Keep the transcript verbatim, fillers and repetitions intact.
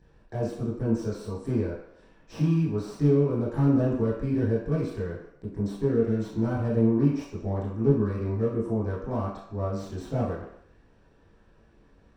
As for the Princess Sophia, she was still in the convent where Peter had placed her. The conspirators, not having reached the point of liberating her before their plot was discovered.